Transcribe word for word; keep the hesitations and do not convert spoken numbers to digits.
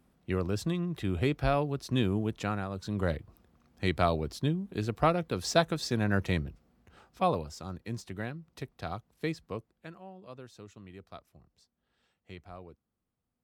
You're listening to Hey Pal, What's New with John, Alex, and Greg. Hey Pal, What's New is a product of Sack of Sin Entertainment. Follow us on Instagram, TikTok, Facebook, and all other social media platforms. Hey Pal, What's